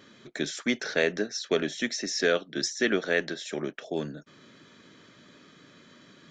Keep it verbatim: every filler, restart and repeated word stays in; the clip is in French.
que Suithred soit le successeur de Célered sur le trône.